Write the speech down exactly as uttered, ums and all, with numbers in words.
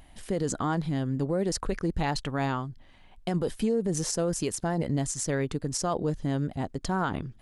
fit is on him, the word is quickly passed around, and but few of his associates find it necessary to consult with him at the time.